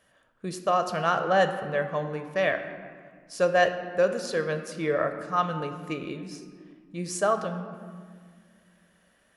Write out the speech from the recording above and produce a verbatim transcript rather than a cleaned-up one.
whose thoughts are not led from their homely fare, so that, though the servants here are commonly thieves, you seldom